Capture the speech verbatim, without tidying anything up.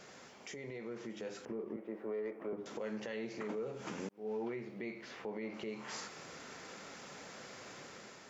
three neighbours which are close, which is very close. One Chinese neighbour who always bakes for me cakes.